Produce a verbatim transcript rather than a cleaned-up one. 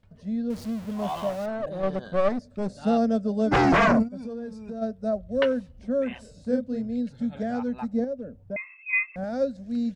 Jesus is the Messiah or the Christ, the Son of the living God. And so that's, uh, that word church simply means to gather together. As we